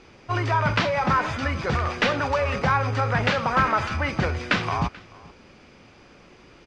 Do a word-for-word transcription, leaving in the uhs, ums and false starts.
Only got a pair of my sneakers. Wonder where he got them, cause I hit him behind my speakers.